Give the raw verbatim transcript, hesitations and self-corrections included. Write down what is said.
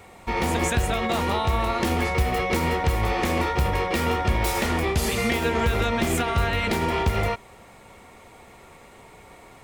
Success on the heart. Feed me the rhythm inside.